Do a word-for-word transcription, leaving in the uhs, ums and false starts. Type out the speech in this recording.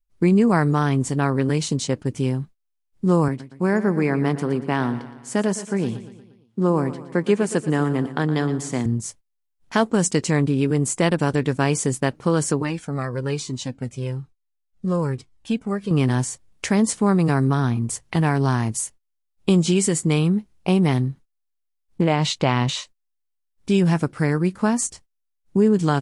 Renew our minds and our relationship with you. Lord, wherever we are mentally bound, set us free. Lord, forgive us of known and unknown sins. Help us to turn to you instead of other devices that pull us away from our relationship with you. Lord, keep working in us, transforming our minds and our lives. In Jesus' name, amen. Dash dash. Do you have a prayer request? We would love